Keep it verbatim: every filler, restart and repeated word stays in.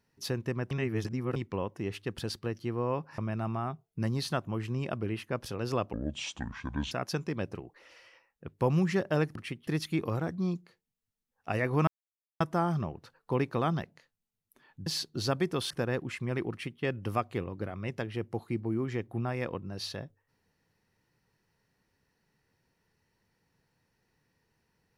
centimetrů vyzdývorný plot ještě přes pletivo kamenama, není snad možný, aby liška přelezla plot sto šedesát centimetrů. Pomůže elektrický ohradník? A jak ho natáhnout? Kolik lanek? Dnes zabitost, které už měly určitě dva kilogramy, takže pochybuju, že kuna je odnese.